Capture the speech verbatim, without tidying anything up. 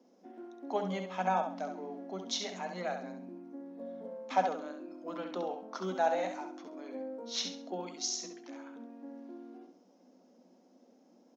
꽃잎 하나 없다고 꽃이 아니라는 파도는 오늘도 그날의 아픔을 싣고 있습니다.